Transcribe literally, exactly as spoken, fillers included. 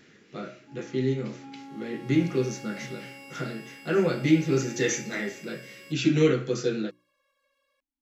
but the feeling of very, being close is nice. Like I, I don't know what being close is just nice. Like you should know the person. Like